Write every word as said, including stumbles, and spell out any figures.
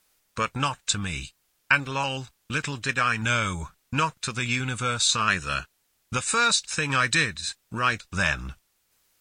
But not to me. And lol, little did I know, not to the universe either. The first thing I did, right then,